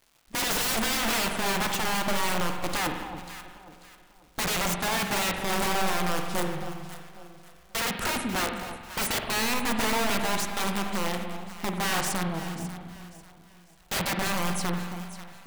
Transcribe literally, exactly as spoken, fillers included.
There is no way for which I am not begun, but it is very bad for all I not do. And the proof of it is that all the little rivers I have had had vowed sunrise. I did not answer.